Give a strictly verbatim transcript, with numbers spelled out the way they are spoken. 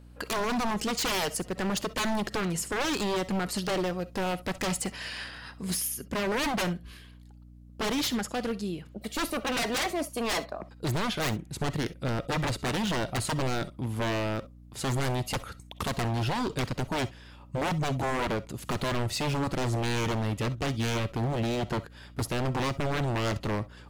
и Лондон отличается, потому что там никто не свой, и это мы обсуждали вот в подкасте про Лондон. Париж и Москва другие. Чувства принадлежности нету. Знаешь, Ань, смотри, образ Парижа, особенно в, в сознании тех, кто там не жил, это такой модный город, в котором все живут размеренно, едят багеты, улиток, постоянно гуляют по Монмартру.